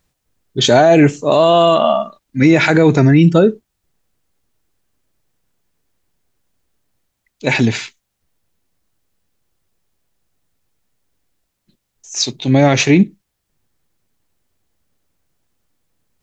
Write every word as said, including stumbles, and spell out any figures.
مش عارف، اه مية حاجة وتمانين طيب. احلف. ستمية وعشرين.